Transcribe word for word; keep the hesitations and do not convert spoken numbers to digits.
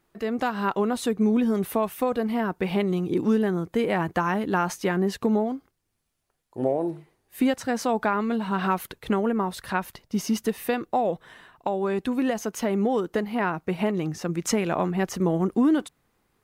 Dem, der har undersøgt muligheden for at få den her behandling i udlandet, det er dig, Lars Stjernes. Godmorgen. Godmorgen. fireogtres år gammel, har haft knoglemarvskræft de sidste fem år, og øh, du vil altså tage imod den her behandling, som vi taler om her til morgen, uden at